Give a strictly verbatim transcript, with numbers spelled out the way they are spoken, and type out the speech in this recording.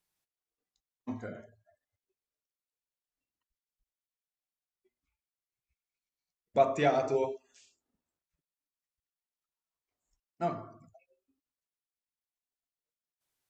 Ok. Battiato. No.